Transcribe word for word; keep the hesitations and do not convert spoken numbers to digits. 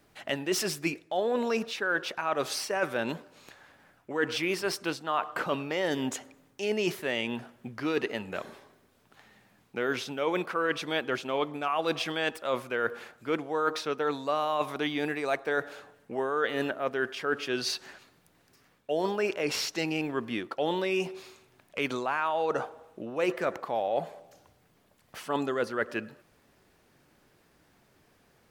And this is the only church out of seven where Jesus does not commend anything good in them. There's no encouragement, there's no acknowledgement of their good works or their love or their unity like there were in other churches. Only a stinging rebuke, only a loud wake-up call from the resurrected